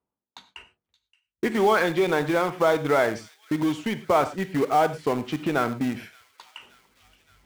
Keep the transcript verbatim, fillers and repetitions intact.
If you want to enjoy Nigerian fried rice, it go sweet pass if you add some chicken and beef.